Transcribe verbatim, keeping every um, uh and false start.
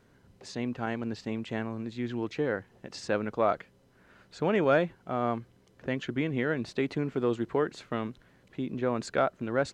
The same time on the same channel in his usual chair at seven o'clock. So anyway, um, thanks for being here, and stay tuned for those reports from Pete and Joe and Scott from the rest.